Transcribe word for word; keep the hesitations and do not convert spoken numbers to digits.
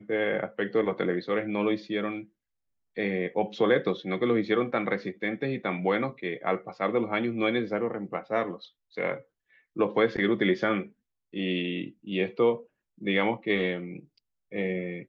este aspecto de los televisores no lo hicieron eh, obsoletos, sino que los hicieron tan resistentes y tan buenos que al pasar de los años no es necesario reemplazarlos. O sea, los puedes seguir utilizando. Y, y esto, digamos que eh,